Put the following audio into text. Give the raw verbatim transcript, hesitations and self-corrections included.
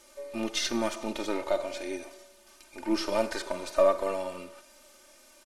muchísimos más puntos de los que ha conseguido. Incluso antes, cuando estaba con,